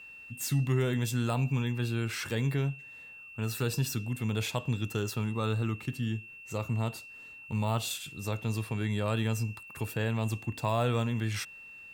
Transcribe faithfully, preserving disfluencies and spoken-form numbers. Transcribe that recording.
Zubehör, irgendwelche Lampen und irgendwelche Schränke. Und das ist vielleicht nicht so gut, wenn man der Schattenritter ist, wenn man überall Hello Kitty Sachen hat. Und Marge sagt dann so von wegen, ja, die ganzen Trophäen waren so brutal, waren irgendwelche